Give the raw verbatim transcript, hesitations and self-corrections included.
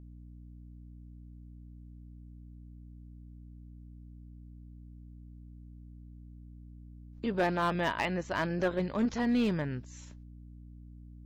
Übernahme eines anderen Unternehmens.